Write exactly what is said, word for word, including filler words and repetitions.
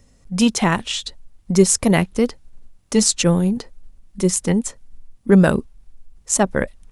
detached, disconnected, disjoined, distant, remote, separate.